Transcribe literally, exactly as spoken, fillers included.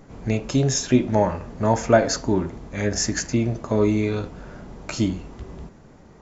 Nankin Street Mall Northlight School and sixteen Collyer Quay